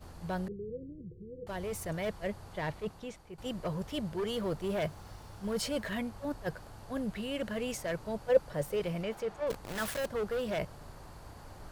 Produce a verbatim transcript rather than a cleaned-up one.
बंगलुरु में भीड़ वाले समय पर ट्रैफिक की स्थिति बहुत ही बुरी होती है। मुझे घंटों तक उन भीड़ भरी सड़कों पर फंसे रहने से तो नफरत हो गई है।